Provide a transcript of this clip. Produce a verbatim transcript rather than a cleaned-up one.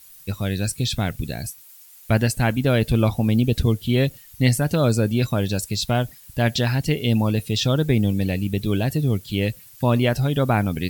به خارج از کشور بوده است. بعد از تبعید آیت الله خمینی به ترکیه، نهضت آزادی خارج از کشور در جهت اعمال فشار بین‌المللی به دولت ترکیه فعالیت‌هایی را برنامه‌ریزی